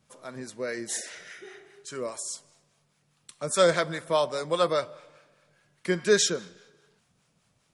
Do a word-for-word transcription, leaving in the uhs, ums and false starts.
and his ways to us. And so, Heavenly Father, in whatever condition